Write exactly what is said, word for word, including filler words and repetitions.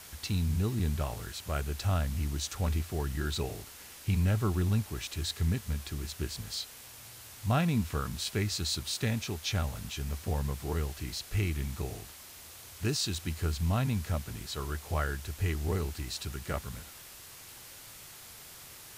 fifteen million dollars by the time he was twenty-four years old. He never relinquished his commitment to his business. Mining firms face a substantial challenge in the form of royalties paid in gold. This is because mining companies are required to pay royalties to the government.